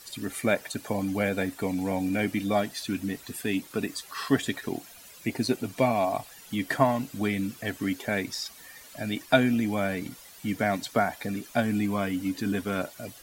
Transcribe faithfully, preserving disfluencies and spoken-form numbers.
to reflect upon where they've gone wrong. Nobody likes to admit defeat, but it's critical, because at the bar you can't win every case, and the only way you bounce back and the only way you deliver a